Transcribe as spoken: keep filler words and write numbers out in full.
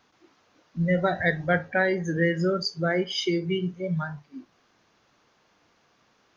Never advertise razors by shaving a monkey.